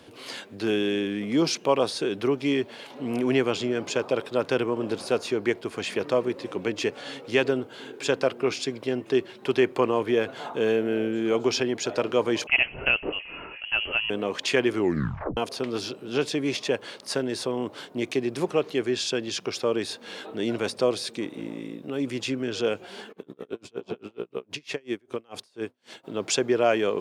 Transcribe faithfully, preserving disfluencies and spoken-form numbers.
Już po raz drugi unieważniłem przetarg na termomodernizację obiektów oświatowych, tylko będzie jeden przetarg rozstrzygnięty. Tutaj ponowię yy, ogłoszenie przetargowe. No, chcieli wykonawcy. Rzeczywiście ceny są niekiedy dwukrotnie wyższe niż kosztorys inwestorski. I, no i widzimy, że, że, że, że no, dzisiaj wykonawcy no, przebierają